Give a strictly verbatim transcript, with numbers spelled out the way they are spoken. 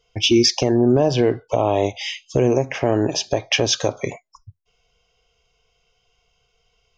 energies can be measured by photoelectron spectroscopy.